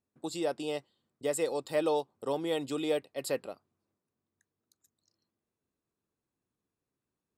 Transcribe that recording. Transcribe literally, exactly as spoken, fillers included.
पूछी जाती हैं, जैसे Othello, Romeo and Juliet etcetera.